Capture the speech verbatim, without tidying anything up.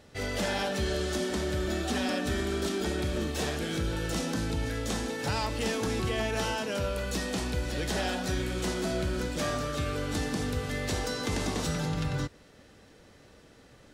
Canoe, canoe, canoe. How can we get out of the canoe, canoe?